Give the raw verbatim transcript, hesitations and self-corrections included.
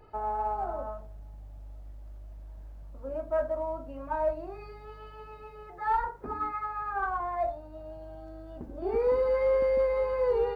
Вы, подруги мои, да смотрите,